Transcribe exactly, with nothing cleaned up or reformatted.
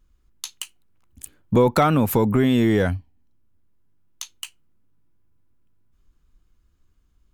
Volcano for green area.